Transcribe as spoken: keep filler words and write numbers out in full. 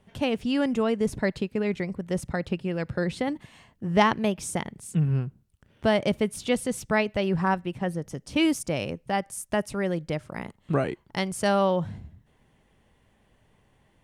okay, if you enjoy this particular drink with this particular person, that makes sense. Mm-hmm. But if it's just a Sprite that you have because it's a Tuesday, that's that's really different. Right. And so